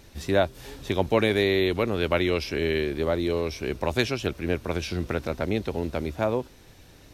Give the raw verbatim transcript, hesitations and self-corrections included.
La necesidad se compone de, bueno, de varios, eh, de varios eh, procesos. El primer proceso es un pretratamiento con un tamizado.